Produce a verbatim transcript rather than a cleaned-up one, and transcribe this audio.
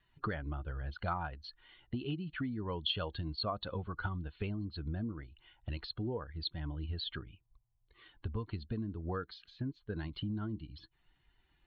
grandmother as guides, the eighty-three-year-old Shelton sought to overcome the failings of memory and explore his family history. The book has been in the works since the nineteen nineties.